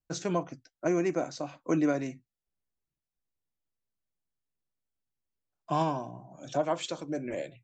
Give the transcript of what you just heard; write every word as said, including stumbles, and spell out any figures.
بس في ماركت، ايوه ليه بقى؟ صح، قول لي بقى ليه. اه انت عارف عارفش تاخد منه يعني.